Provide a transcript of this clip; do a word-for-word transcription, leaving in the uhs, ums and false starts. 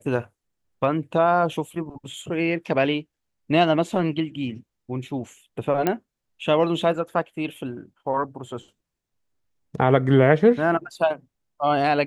ده. فانت شوف لي بروفيسور ايه يركب عليه، نعلى مثلا جيل جيل ونشوف، اتفقنا؟ عشان برضه مش عايز ادفع كتير في الحوار البروسيسور. على الجيل العاشر. نعلى مثلا اه يعني على